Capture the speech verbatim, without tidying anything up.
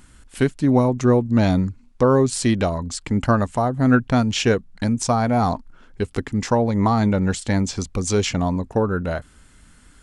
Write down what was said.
Fifty well-drilled men, Burroughs Sea Dogs, can turn a five hundred ton ship inside out if the controlling mind understands his position on the quarterdeck.